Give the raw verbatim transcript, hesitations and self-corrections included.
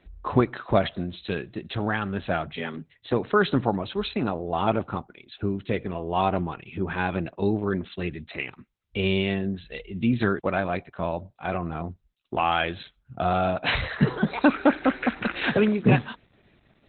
quick questions to, to, to round this out, Jim. So first and foremost, we're seeing a lot of companies who've taken a lot of money, who have an overinflated T A M. And these are what I like to call, I don't know, lies. Uh, I mean, you've got